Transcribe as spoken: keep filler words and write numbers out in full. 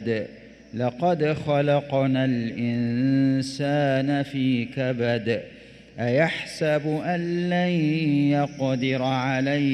لقد خلقنا الإنسان في كبد أيحسب أن لن يقدر عليه